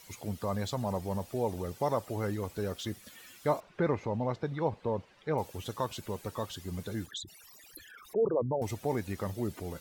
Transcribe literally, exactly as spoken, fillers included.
eduskuntaan ja samana vuonna puolueen varapuheenjohtajaksi ja perussuomalaisten johtoon elokuussa kaksituhattakaksikymmentäyksi. Purran nousu politiikan huipulle